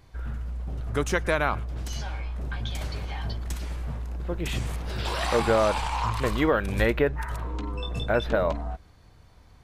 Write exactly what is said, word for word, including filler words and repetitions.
Go check that out. Sorry, I can't do that. Fuck you shit. Oh god. Man, you are naked as hell.